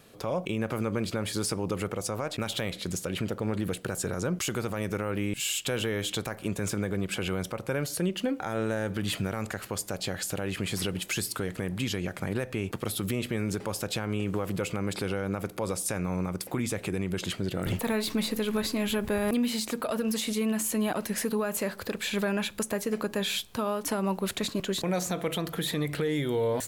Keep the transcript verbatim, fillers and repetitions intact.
to i na pewno będzie nam się ze sobą dobrze pracować. Na szczęście dostaliśmy taką możliwość pracy razem. Przygotowanie do roli szczerze jeszcze tak intensywnego nie przeżyłem z partnerem scenicznym, ale byliśmy na randkach w postaciach, staraliśmy się zrobić wszystko jak najbliżej, jak najlepiej. Po prostu więź między postaciami była widoczna, myślę, że nawet poza sceną, nawet w kulisach, kiedy nie wyszliśmy z roli. Staraliśmy się też właśnie, żeby nie myśleć tylko o tym, co się dzieje na scenie, o tych sytuacjach, które przeżywają nasze postacie, tylko też to, co mogły wcześniej czuć. U nas na początku się nie kleiło